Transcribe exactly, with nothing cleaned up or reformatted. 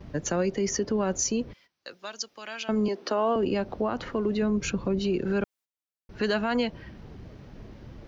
całej tej sytuacji. Bardzo poraża mnie to, jak łatwo ludziom przychodzi wydawanie